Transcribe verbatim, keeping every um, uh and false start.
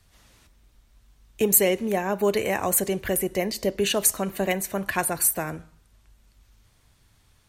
Im selben Jahr wurde er außerdem Präsident der Bischofskonferenz von Kasachstan.